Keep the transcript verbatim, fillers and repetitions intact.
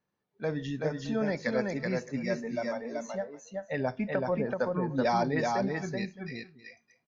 La vegetazione caratteristica della Malesia è la fitta foresta pluviale sempreverde.